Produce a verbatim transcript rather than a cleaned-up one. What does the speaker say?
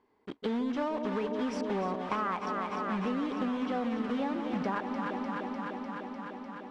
The Angel Reiki School at the angel medium dot com.